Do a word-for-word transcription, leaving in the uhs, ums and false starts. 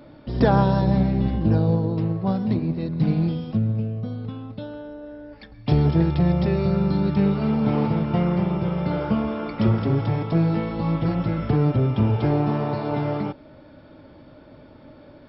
died, no one needed me. Do do do do do. Do do do do do do do do do.